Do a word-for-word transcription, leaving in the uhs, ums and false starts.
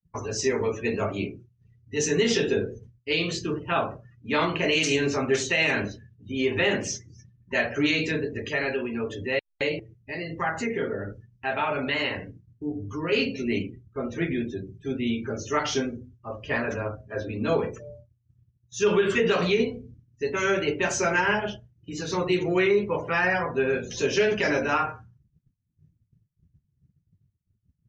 of the Cyril Frédéric. This initiative aims to help young Canadians understand the events that created the Canada we know today, and in particular about a man who greatly contributed to the construction of Canada as we know it. Sur Wilfrid Laurier, c'est un des personnages qui se sont dévoués pour faire de ce jeune Canada